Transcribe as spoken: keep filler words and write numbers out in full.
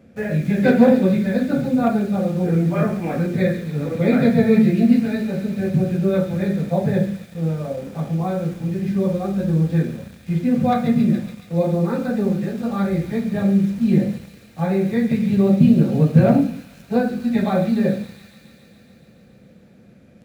Fiecare o diferență fundamentală, între proiecte de lege, indiferent că sunt pe procedură curentă sau pe, uh, acum spunem și ordonanță de urgență. Și știm foarte bine, ordonanța de urgență are efect de amnistie, are efect de ghilotină. O dăm, dă câteva zile